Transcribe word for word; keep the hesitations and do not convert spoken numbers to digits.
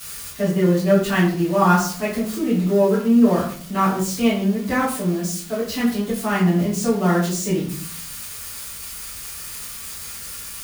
As there was no time to be lost, I concluded to go over to New York, notwithstanding the doubtfulness of attempting to find them in so large a city.